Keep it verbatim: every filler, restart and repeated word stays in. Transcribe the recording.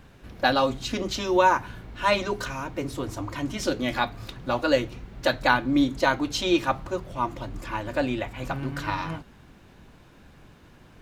แต่เราชื่นชื่อว่าให้ลูกค้าเป็นส่วนสำคัญที่สุดไงครับเราก็เลยจัดการมีจากุชิครับเพื่อความผ่อนคลายแล้วก็รีแลกซ์ให้กับลูกค้า